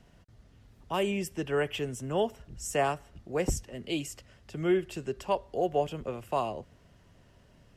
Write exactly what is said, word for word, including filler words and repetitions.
I use the directions north, south, west and east to move to the top or bottom of a file.